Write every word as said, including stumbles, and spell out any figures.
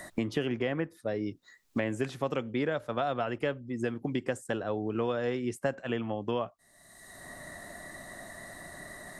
ينشغل جامد في ما ينزلش فتره كبيره، فبقى بعد كده بي- زي ما يكون بيكسل او اللي هو ايه يستثقل الموضوع.